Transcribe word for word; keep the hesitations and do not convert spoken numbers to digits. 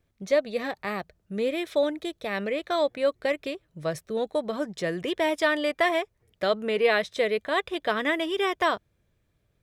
जब यह ऐप मेरे फोन के कैमरे का उपयोग करके वस्तुओं को बहुत जल्दी पहचान लेता है तब मेरे आश्चर्य का ठिकाना नहीं रहता।